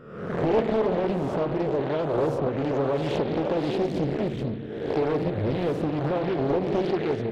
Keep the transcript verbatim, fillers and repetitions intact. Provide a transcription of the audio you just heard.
ખરેખર મારી મુસાફરી દરમિયાન બસ બગડી જવાની શક્યતા વિશે ચિંતિત છું. તેનાથી ઘણી અસુવિધા અને વિલંબ થઈ શકે છે.